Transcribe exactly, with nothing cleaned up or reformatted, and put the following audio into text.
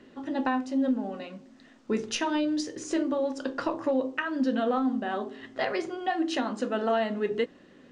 Up and about in the morning. With chimes, cymbals, a cockerel and an alarm bell, there is no chance of a lion with this.